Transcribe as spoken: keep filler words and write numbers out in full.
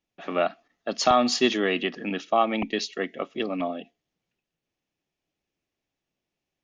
a town situated in the farming district of Illinois.